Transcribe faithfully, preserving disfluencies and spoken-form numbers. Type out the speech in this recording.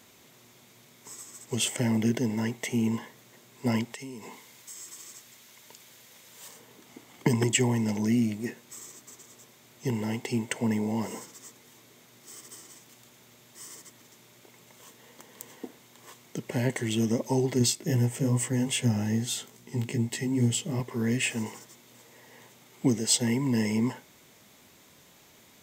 was founded in nineteen nineteen. And they joined the League in nineteen twenty-one. The Packers are the oldest N F L franchise in continuous operation with the same name